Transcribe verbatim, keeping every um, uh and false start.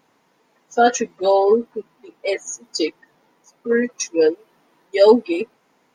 Such a goal could be ascetic, spiritual, yogic.